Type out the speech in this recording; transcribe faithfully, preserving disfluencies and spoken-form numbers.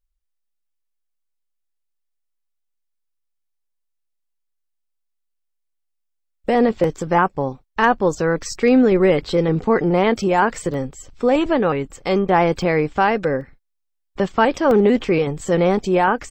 Benefits of apple. Apples are extremely rich in important antioxidants, flavonoids, and dietary fiber. The phytonutrients and antioxidants